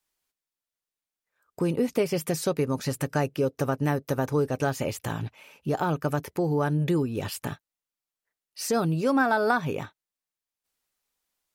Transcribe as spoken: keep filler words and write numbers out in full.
Kuin yhteisestä sopimuksesta kaikki ottavat näyttävät huikat laseistaan ja alkavat puhua Duijasta. Se on Jumalan lahja.